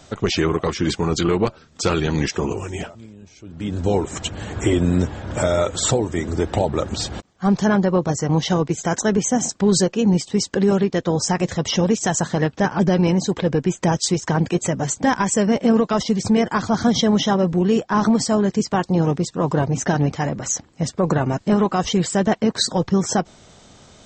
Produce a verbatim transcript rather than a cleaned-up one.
აქ მაშინ ევროკავშირის მონაწილეობა ძალიან მნიშვნელოვანია. ამ თანამდებობაზე მუშაობის დაწყებისას ბუზეკი მისთვის პრიორიტეტულ საკითხებს შორის ასახელებდა ადამიანის უფლებების დაცვის განმტკიცებას და ასევე ევროკავშირის მიერ ახლახან შემუშავებული აღმოსავლეთის პარტნიორობის პროგრამის განვითარებას. ეს პროგრამა ევროკავშირსა და ექვს ყოფილ